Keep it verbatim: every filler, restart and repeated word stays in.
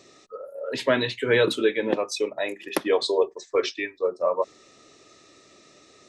ich meine, ich gehöre ja zu der Generation eigentlich, die auch so etwas vollstehen sollte, aber